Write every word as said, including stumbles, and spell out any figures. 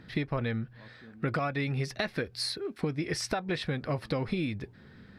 upon him regarding his efforts for the establishment of Tawheed